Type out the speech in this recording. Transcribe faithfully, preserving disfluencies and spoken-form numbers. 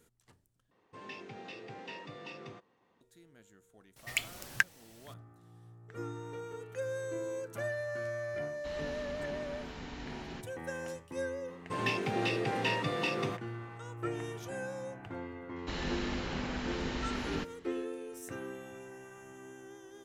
Measure forty-five, one. To thank you, I praise you, I